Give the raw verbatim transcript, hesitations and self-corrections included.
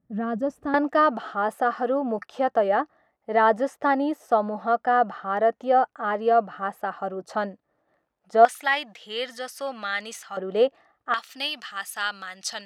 राजस्थानका भाषाहरू मुख्यतया राजस्थानी समूहका भारतीय आर्य भाषाहरू छन्, जसलाई धेरजसो मानिसहरूले आफ्नै भाषा मान्छन्।